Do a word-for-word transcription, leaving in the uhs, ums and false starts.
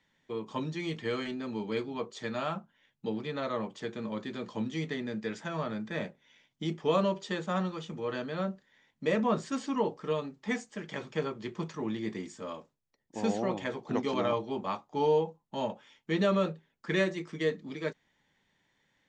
그 검증이 되어 있는 뭐 외국 업체나 뭐 우리나라 업체든 어디든 검증이 되어 있는 데를 사용하는데 이 보안 업체에서 하는 것이 뭐냐면 매번 스스로 그런 테스트를 계속해서 리포트를 올리게 돼 있어. 스스로 어, 계속 공격을 그렇구나. 하고 막고 어 왜냐면 그래야지 그게 우리가